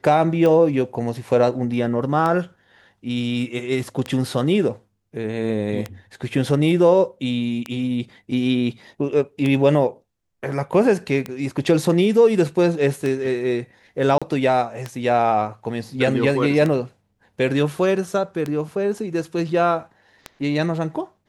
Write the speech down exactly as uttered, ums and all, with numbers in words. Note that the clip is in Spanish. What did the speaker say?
Cambio, yo como si fuera un día normal y eh, escuché un sonido. eh, Mm. Escuché un sonido y, y, y, eh, y bueno, eh, la cosa es que escuché el sonido y después este, eh, eh, el auto ya, este, ya comenzó, ya, no- Perdió ya, ya, ya fuerza. no perdió fuerza, perdió fuerza y después ya, y ya no arrancó.